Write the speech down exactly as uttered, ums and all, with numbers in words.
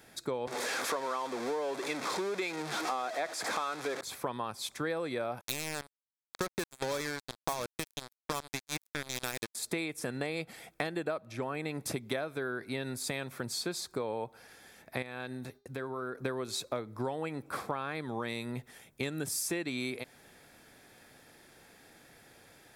from around the world, including uh, ex-convicts from Australia and crooked lawyers and politicians from the eastern United States, and they ended up joining together in San Francisco. And there were there was a growing crime ring in the city.